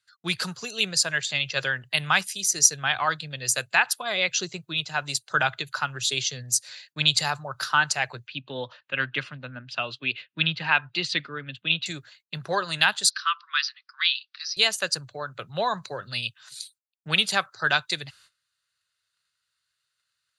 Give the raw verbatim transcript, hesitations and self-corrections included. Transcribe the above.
we completely misunderstand each other. And, and my thesis and my argument is that that's why I actually think we need to have these productive conversations. We need to have more contact with people that are different than themselves. We we need to have disagreements. We need to, importantly, not just compromise and agree, because yes, that's important, but more importantly, we need to have productive and